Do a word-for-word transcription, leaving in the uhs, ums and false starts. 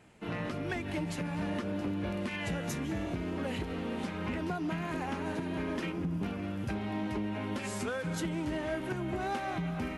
making time, tattooed in my mind, searching everywhere.